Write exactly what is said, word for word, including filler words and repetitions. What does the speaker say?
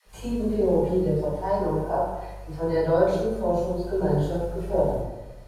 Tiefentheorie der Verteilung ab, die von der Deutschen Forschungsgemeinschaft gefördert wird.